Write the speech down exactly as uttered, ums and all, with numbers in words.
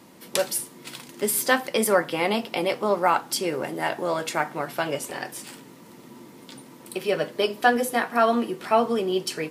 Whoops. This stuff is organic and it will rot too, and that will attract more fungus gnats. If you have a big fungus gnat problem, you probably need to